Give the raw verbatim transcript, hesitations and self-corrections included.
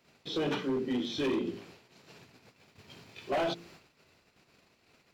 century B C. Last